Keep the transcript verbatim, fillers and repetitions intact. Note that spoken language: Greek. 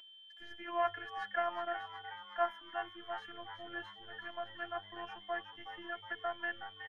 Στις δύο άκρες της κάμαρας κάθουνταν δύο βασιλοπούλες με κρεμασμένα πρόσωπα και χείλια πεταμένα.